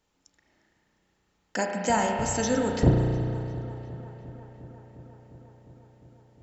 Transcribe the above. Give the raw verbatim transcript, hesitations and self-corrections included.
когда его сожрут